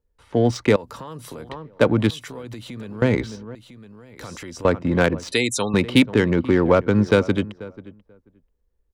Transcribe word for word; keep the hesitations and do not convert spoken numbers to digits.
full-scale conflict that would destroy the human race. Countries like the United States only keep their nuclear weapons as a